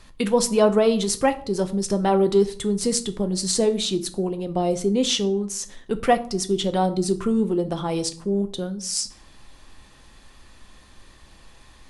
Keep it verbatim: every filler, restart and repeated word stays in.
It was the outrageous practice of Mister Meredith to insist upon his associates calling him by his initials, a practice which had earned disapproval in the highest quarters.